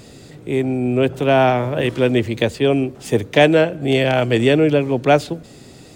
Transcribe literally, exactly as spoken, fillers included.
en nuestra planificación cercana ni a mediano y largo plazo.